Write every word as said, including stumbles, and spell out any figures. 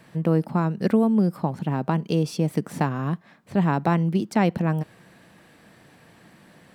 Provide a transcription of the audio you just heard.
โดยความร่วมมือของสถาบันเอเชียศึกษาสถาบันวิจัยพลังงาน